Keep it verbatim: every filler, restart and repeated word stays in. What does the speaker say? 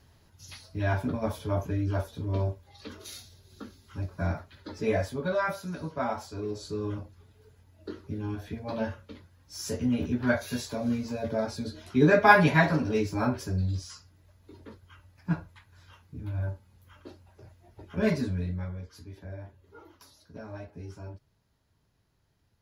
Yeah, I think we'll have to have these after all. Like that. So yeah, so we're going to have some little bar stools, so, you know, if you want to sit and eat your breakfast on these uh, bar stools. You're going to bang your head onto these lanterns. Yeah. I mean, it doesn't really matter, to be fair. I don't like these lanterns.